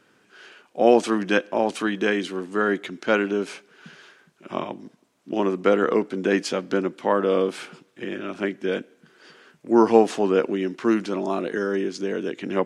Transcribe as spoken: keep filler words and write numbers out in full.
All through de- all three days were very competitive. Um, one of the better open dates I've been a part of, and I think that we're hopeful that we improved in a lot of areas there that can help